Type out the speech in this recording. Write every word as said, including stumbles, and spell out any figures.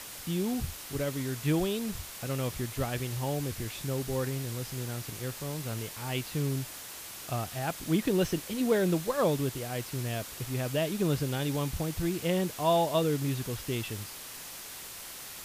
few, whatever you're doing. I don't know if you're driving home, if you're snowboarding and listening on some earphones on the iTunes uh, app, where you can listen anywhere in the world with the iTunes app. If you have that, you can listen to ninety-one point three and all other musical stations.